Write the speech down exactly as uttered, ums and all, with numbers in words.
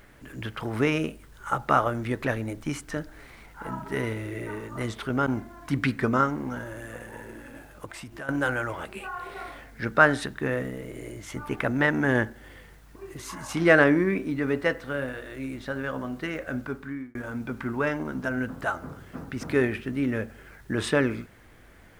de trouver, à part un vieux clarinettiste, des, des instruments typiquement euh, occitans dans le lauragais. Je pense que c'était quand même, s'il y en a eu, il devait être, ça devait remonter un peu plus, un peu plus loin dans le temps, puisque je te dis, le, le seul